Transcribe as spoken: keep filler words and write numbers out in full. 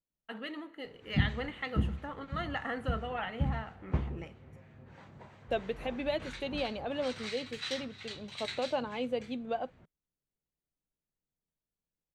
عجباني، ممكن عجباني حاجه وشفتها اونلاين، لا هنزل ادور عليها محلات. طب بتحبي بقى تشتري يعني قبل ما تنزلي تشتري بتبقي مخططة انا عايزة اجيب بقى